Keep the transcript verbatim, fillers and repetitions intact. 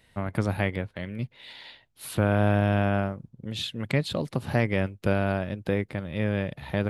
آه، كذا حاجة فاهمني. ف مش ما كانتش ألطف حاجة. انت انت إيه كان ايه حياتك